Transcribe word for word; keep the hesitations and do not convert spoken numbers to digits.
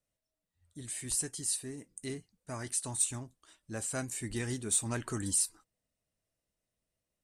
Il fut satisfait et, par extension, la femme fut guérie de son alcoolisme.